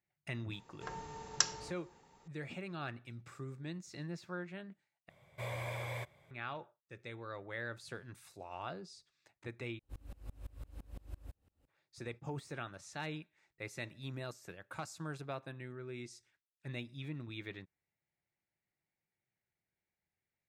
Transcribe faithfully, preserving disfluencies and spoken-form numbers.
and wheat glue. So they're hitting on improvements in this version, out that they were aware of certain flaws that they so they posted on the site, they send emails to their customers about the new release, and they even weave it in